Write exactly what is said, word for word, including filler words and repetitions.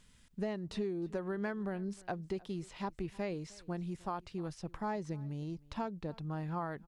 Then, too, the remembrance of Dickie's happy face when he thought he was surprising me tugged at my heart.